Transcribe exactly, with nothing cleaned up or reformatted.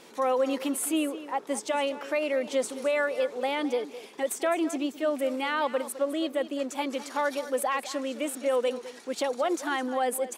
And you can see at this giant crater just where it landed. Now it's starting to be filled in now, but it's believed that the intended target was actually this building, which at one time was